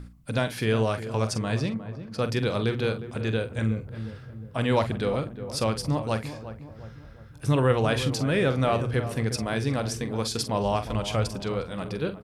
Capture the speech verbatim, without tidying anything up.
I don't feel like, oh, that's amazing, because I did it, I lived it, I did it, and I knew I could do it. So it's not like, it's not a revelation to me, even though other people think it's amazing. I just think, well, that's just my life, and I chose to do it, and I did it.